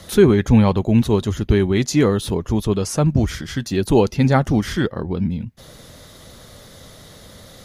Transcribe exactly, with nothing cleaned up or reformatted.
最为重要的工作就是对维吉尔所著作的三部史诗杰作添加注释而闻名。